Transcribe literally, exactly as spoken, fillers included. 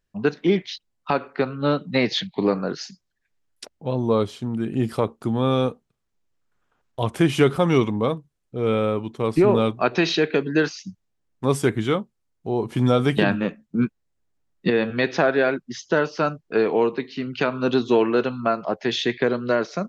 İlk hakkını ne için kullanırsın? Vallahi şimdi ilk hakkımı ateş yakamıyorum ben. Ee, bu tarz filmler Yok, ateş yakabilirsin. nasıl yakacağım? O filmlerdeki gibi. Yani m- e, materyal istersen e, oradaki imkanları zorlarım ben ateş yakarım dersen